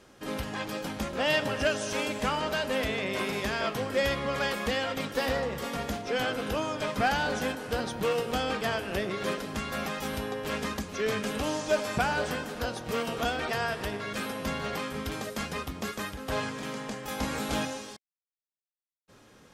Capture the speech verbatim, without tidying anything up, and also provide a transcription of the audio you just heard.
Mais moi je suis condamné à rouler pour l'éternité. Je ne trouve pas une place pour me garer. Je ne trouve pas une place pour me garer.